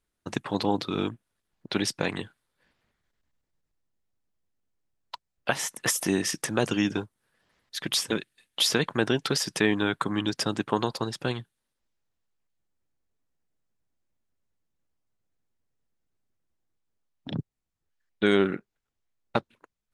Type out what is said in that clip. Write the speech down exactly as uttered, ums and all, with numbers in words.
indépendant de, de l'Espagne. Ah, c'était c'était c'était Madrid. Est-ce que tu savais, tu savais que Madrid, toi, c'était une communauté indépendante en Espagne? De, ah,